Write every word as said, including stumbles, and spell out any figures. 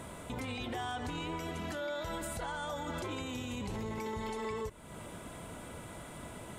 Vì đã biết cớ sao thì buồn.